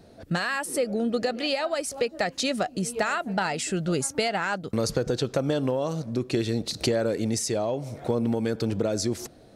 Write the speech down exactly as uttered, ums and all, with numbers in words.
Mas, segundo Gabriel, a expectativa está abaixo do esperado. Nossa expectativa está menor do que a gente que era inicial, quando o momento onde o Brasil